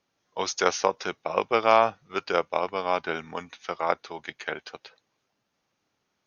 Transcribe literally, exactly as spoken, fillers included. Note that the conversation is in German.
Aus der Sorte Barbera wird der Barbera del Monferrato gekeltert.